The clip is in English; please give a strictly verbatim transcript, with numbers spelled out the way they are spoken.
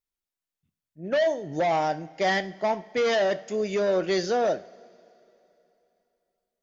No one can compare to your result.